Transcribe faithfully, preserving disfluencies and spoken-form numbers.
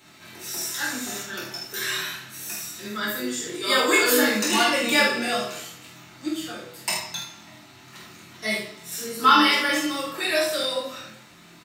And if I finish it, yeah, we tried. We didn't get milk. We choked. Hey, my man raising no quitter, so